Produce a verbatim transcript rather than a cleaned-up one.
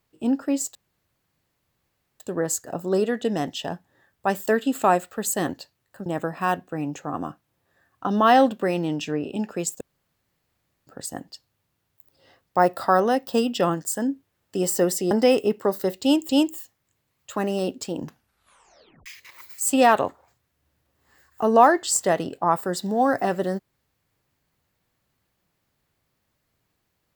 increased the risk of later dementia by thirty-five percent who never had brain trauma. A mild brain injury increased the percent. By Carla K. Johnson, The Association, Monday, April fifteenth, twenty eighteen. Seattle. A large study offers more evidence